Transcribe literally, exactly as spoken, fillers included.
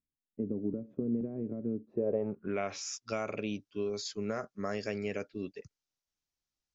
edo gurasoenera igarotzearen lazgarritasuna mahaigaineratu dute.